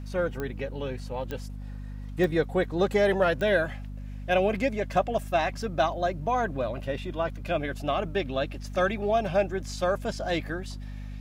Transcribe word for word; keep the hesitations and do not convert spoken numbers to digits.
surgery to get loose. So I'll just give you a quick look at him right there. And I want to give you a couple of facts about Lake Bardwell in case you'd like to come here. It's not a big lake. It's thirty-one hundred surface acres.